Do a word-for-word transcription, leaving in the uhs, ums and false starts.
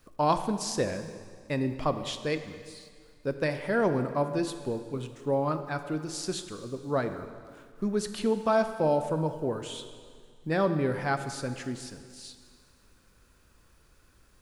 often said, and in published statements, that the heroine of this book was drawn after the sister of the writer, who was killed by a fall from a horse, now near half a century since.